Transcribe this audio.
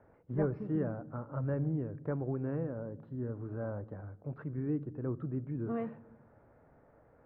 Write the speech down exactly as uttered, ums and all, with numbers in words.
Il y a aussi euh, un, un ami camerounais euh, qui vous a, qui a contribué, qui était là au tout début de... Ouais.